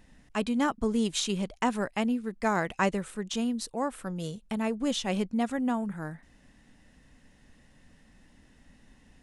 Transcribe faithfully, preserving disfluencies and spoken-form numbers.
I do not believe she had ever any regard either for James or for me, and I wish I had never known her.